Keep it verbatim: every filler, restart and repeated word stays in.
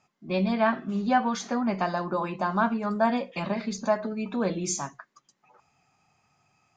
Denera, mila bostehun eta laurogeita hamabi ondare erregistratu ditu elizak.